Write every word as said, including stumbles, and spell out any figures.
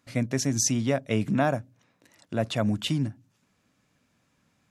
gente sencilla e ignara, la chamuchina.